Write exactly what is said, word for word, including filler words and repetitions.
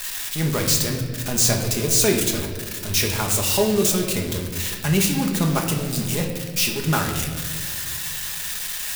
He embraced him and said that he had saved her and should have the whole of her kingdom, and if he would come back in a year, she would marry him.